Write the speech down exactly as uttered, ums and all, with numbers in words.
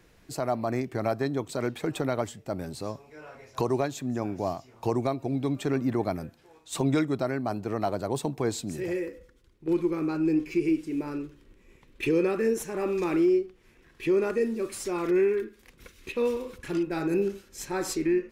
사람만이 변화된 역사를 펼쳐나갈 수 있다면서 거룩한 심령과 거룩한 공동체를 이뤄가는 성결교단을 만들어 나가자고 선포했습니다. 새해 모두가 맞는 기회이지만 변화된 사람만이 변화된 역사를 펴간다는 사실을